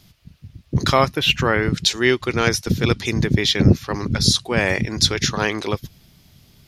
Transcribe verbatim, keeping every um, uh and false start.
MacArthur strove to reorganize the Philippine Division from a square into a triangle of